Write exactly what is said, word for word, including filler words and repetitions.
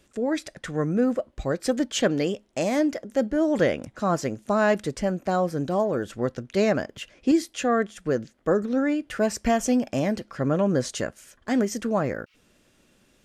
forced to remove parts of the chimney and the building, causing five to ten thousand dollars worth of damage. He's charged with burglary, trespassing, and criminal mischief. I'm Lisa Dwyer.